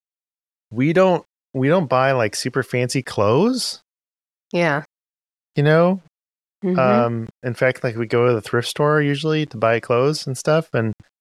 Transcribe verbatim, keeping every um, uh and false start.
we don't we don't buy like super fancy clothes. Yeah. You know? Mm-hmm. Um, in fact, like we go to the thrift store usually to buy clothes and stuff, and